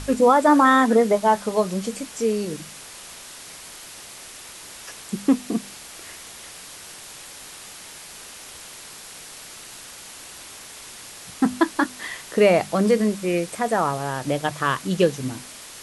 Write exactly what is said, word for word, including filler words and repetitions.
그 좋아하잖아. 그래서 내가 그거 눈치챘지. 그래, 언제든지 찾아와라. 내가 다 이겨주마.